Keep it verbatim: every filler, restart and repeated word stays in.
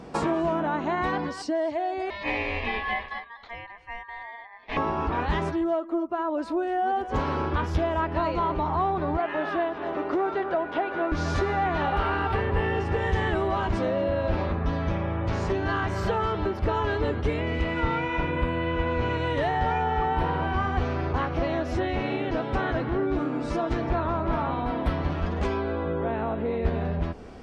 So what I had to say, asked me what group I was with. I said I come on my own to represent the crew that don't take no shit. I've been listening and watching, seems like something's calling again. Yeah, I can't seem to find a groove, something's gone wrong around here.